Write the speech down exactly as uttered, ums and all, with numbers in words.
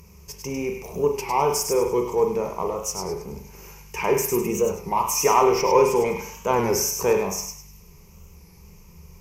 die brutalste Rückrunde aller Zeiten. Teilst du diese martialische Äußerung deines Trainers?